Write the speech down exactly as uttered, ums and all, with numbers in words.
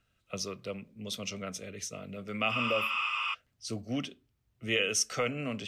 Also da muss man schon ganz ehrlich sein. Wir machen das so gut wir es können und